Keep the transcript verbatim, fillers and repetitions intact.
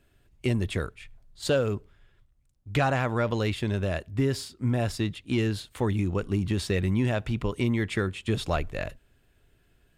in the church. So got to have a revelation of that. This message is for you, what Lee just said. And you have people in your church just like that.